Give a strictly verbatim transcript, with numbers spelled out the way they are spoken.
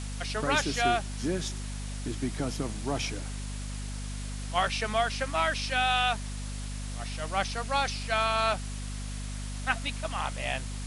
Russia, Russia. Exist is because of Russia. Marsha, Marsha, Marsha. Russia, Russia, Russia. I mean, come on, man.